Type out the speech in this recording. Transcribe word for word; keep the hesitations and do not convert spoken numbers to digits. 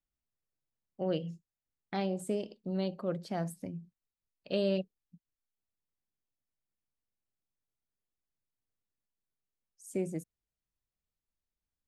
Uy, ahí sí me corchaste. Eh, sí, sí, sí.